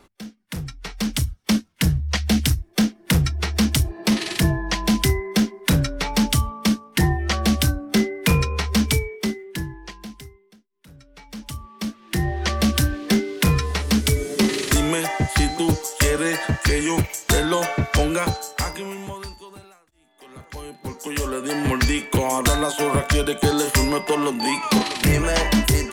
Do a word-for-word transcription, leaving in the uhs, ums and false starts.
Que yo te lo ponga aquí mismo dentro de la disco. La coge por cuello, le di un mordisco. Ahora la zorra quiere que le firme todos los discos. Dime si